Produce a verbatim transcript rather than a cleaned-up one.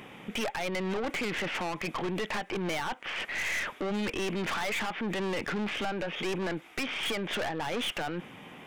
die einen Nothilfefonds gegründet hat im März, um eben freischaffenden Künstlern das Leben ein bisschen zu erleichtern.